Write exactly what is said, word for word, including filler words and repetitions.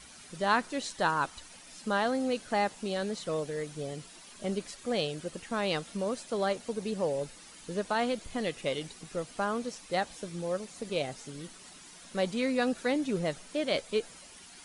The doctor stopped, smilingly clapped me on the shoulder again, and exclaimed with a triumph most delightful to behold, as if I had penetrated to the profoundest depths of mortal sagacity, "My dear young friend, you have hit it! It